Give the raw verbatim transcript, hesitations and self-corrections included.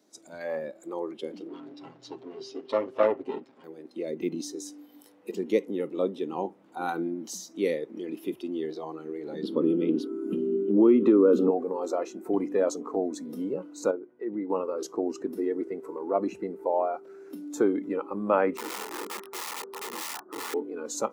uh, an older gentleman in town said to me, he said, "Join the fire brigade." I went, "Yeah, I did." He says, "It'll get in your blood, you know." And yeah, nearly fifteen years on, I realised what he means. We do, as an organisation, forty thousand calls a year. So every one of those calls could be everything from a rubbish bin fire to, you know, a major, or, you know, some,